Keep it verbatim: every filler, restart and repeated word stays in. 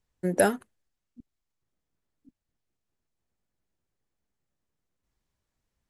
pregunta.